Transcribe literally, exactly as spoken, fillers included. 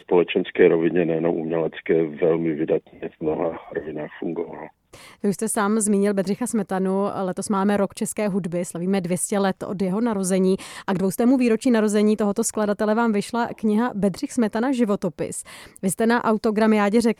společenské rovině, nejenom umělecké, velmi vydatně v mnoha rovinách fungovalo. Vy už jste sám zmínil Bedřicha Smetanu. Letos máme rok české hudby, slavíme dvě stě let od jeho narození a k dvoustému výročí narození tohoto skladatele vám vyšla kniha Bedřich Smetana životopis. Vy jste na Autogramiádě řekl,